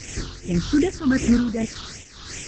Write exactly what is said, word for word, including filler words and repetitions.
Yang sudah Sobat Guru dan